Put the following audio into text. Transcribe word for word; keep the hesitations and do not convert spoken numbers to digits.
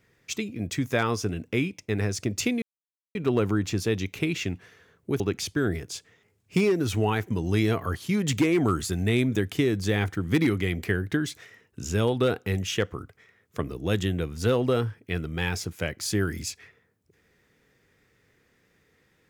in two thousand eight and has continued to leverage his education with experience. He and his wife Malia are huge gamers and named their kids after video game characters Zelda and Shepard from The Legend of Zelda and the Mass Effect series.